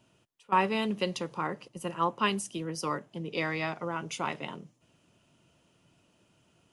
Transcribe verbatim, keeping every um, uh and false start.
Tryvann Vinterpark is an alpine ski resort in the area around Tryvann.